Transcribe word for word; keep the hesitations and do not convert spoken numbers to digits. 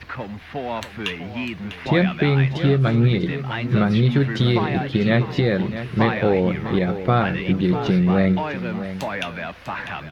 天兵天mangit mangijuti kinacien meo diapa di jengweng